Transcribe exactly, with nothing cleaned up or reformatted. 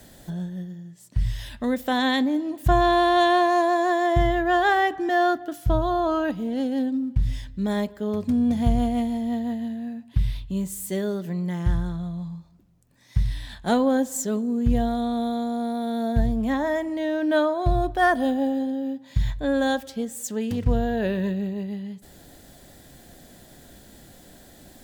Refining fire, I'd melt before him. My golden hair is silver now. I was so young, I knew no better, loved his sweet words.